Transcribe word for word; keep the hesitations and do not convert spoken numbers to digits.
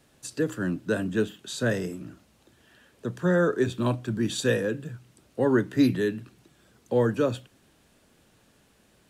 It's different than just saying. The prayer is not to be said or repeated or just